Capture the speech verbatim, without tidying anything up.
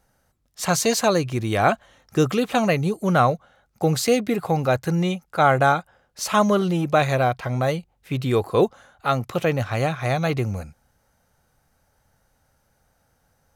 सासे सालायगिरिया गोग्लैफ्लांनायनि उनाव गंसे बिरखं गाथोननि कार्टआ सामोलनि बाहेरा थांनाय भिडिअ'खौ आं फोथायनो हाया-हाया नायदोंमोन।